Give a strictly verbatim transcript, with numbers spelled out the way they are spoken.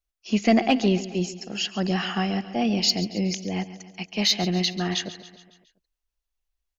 Hiszen egész biztos, hogy a haja teljesen ősz lett e keserves másodpercben.